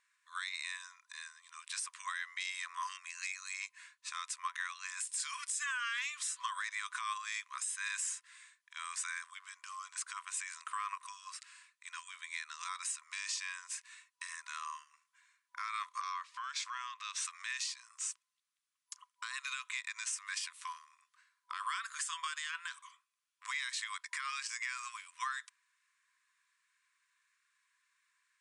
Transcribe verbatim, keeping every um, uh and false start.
right? And, and you know, just supporting me and my homie Lily. Shout out to my girl Liz two times, my radio colleague, my sis. You know what I'm saying? We've been doing this Cuffing Season Chronicles. You know, we've been getting a lot of submissions. And um, out of our first round of submissions, I ended up getting a submission from, ironically, somebody I know. We actually went to college together. We worked.